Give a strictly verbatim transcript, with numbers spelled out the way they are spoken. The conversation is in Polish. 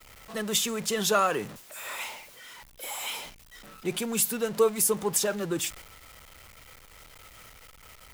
Nosiły ciężary. Jakiemuś studentowi są potrzebne do ćwiczenia.